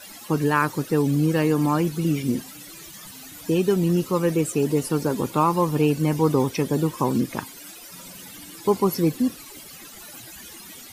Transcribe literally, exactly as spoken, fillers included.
Pod lakote umirajo moji bližnji. Te Dominikove besede so zagotovo vredne bodočega duhovnika. Po posvetitvi